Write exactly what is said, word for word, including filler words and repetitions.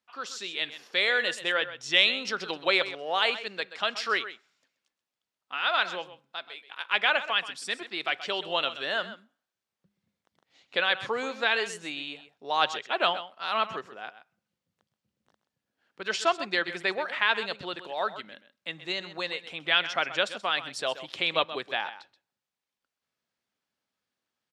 Democracy and fairness, they're a danger to the way of life in the country. I might as well, I, mean, I, I got to find some sympathy if I killed one of them. Can I prove that is the logic? I don't. I don't have proof for that. But there's something there because they weren't having a political argument. And then when it came down to try to justifying himself, he came up with that.